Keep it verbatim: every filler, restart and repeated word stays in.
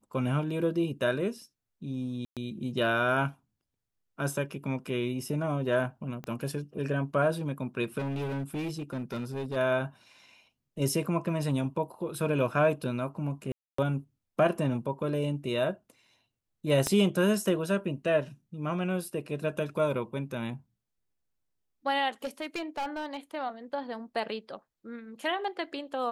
con esos libros digitales y, y ya hasta que como que hice, no, ya, bueno, tengo que hacer el gran paso y me compré fue un libro en físico, entonces ya ese como que me enseñó un poco sobre los hábitos, ¿no? Como que parten un poco de la identidad y así, entonces te gusta pintar y más o menos de qué trata el cuadro, cuéntame. Bueno, el que estoy pintando en este momento es de un perrito. Mm, generalmente pinto